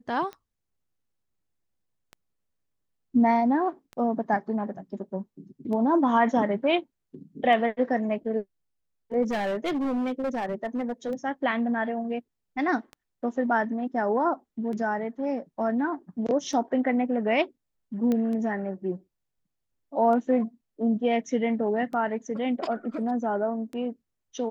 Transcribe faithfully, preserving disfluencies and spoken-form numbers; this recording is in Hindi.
बता। मैं ना अ, बताती हूँ मैं बताती हूँ, रुको। वो ना बाहर जा रहे थे, ट्रेवल करने के लिए जा रहे थे, घूमने के लिए जा रहे थे, अपने बच्चों के साथ प्लान बना रहे होंगे, है ना। तो फिर बाद में क्या हुआ, वो जा रहे थे और ना वो शॉपिंग करने के लिए गए, घूमने जाने की। और फिर उनकी एक्सीडेंट हो गया, कार एक्सीडेंट, और इतना ज्यादा उनकी